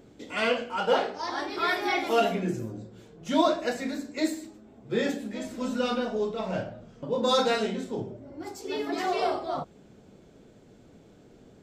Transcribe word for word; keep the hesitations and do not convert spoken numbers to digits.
and other organisms. जो acids इस waste इस फुजला में होता है वो बाहर डालेंगे किसको? मछलियों को।